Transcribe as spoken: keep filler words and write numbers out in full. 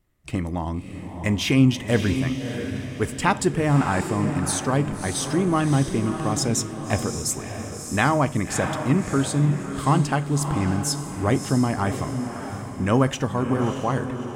came along and changed everything. With Tap to Pay on iPhone and Stripe, I streamlined my payment process effortlessly. Now I can accept in-person, contactless payments right from my iPhone. No extra hardware required.